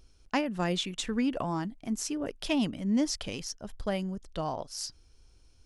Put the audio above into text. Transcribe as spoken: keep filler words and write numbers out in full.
I advise you to read on and see what came in this case of playing with dolls.